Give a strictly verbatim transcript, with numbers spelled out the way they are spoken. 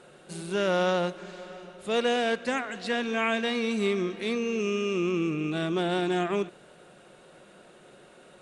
فلا تعجل عليهم إنما نعد